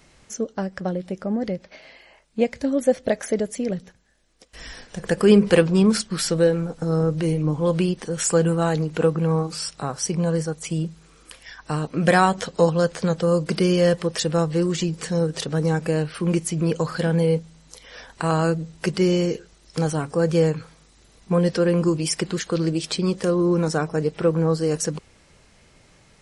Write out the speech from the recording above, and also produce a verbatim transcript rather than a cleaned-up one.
a kvality komodit. Jak toho lze v praxi docílit? Tak takovým prvním způsobem by mohlo být sledování prognóz a signalizací a brát ohled na to, kdy je potřeba využít třeba nějaké fungicidní ochrany a kdy na základě monitoringu výskytu škodlivých činitelů, na základě prognózy, jak se